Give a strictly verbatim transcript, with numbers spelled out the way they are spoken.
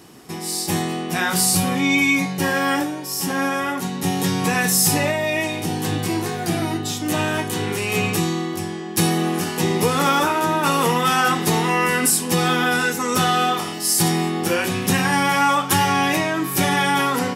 How sweet the sound that saved a wretch like me. Whoa, I once was lost, but now